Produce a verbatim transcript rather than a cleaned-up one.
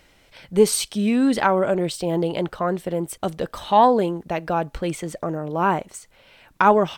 This skews our understanding and confidence of the calling that God places on our lives. Our